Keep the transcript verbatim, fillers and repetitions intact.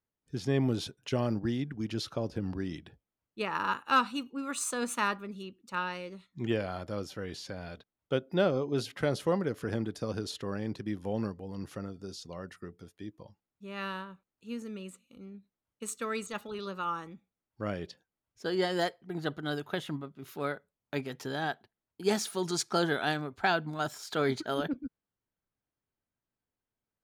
His name was John Reed. We just called him Reed. Yeah. Oh, he, we were so sad when he died. Yeah, that was very sad. But no, it was transformative for him to tell his story and to be vulnerable in front of this large group of people. Yeah, he was amazing. His stories definitely live on. Right. So yeah, that brings up another question. But before I get to that, yes, full disclosure, I am a proud moth storyteller.